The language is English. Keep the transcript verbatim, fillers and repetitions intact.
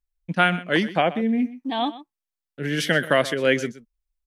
time. Are you copying me? No. Or are you just gonna cross your legs and